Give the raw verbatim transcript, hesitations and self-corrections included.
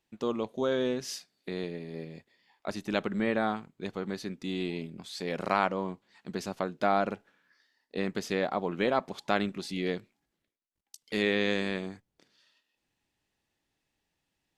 todos los jueves. eh, asistí la primera, después me sentí, no sé, raro, empecé a faltar, eh, empecé a volver a apostar inclusive. Eh,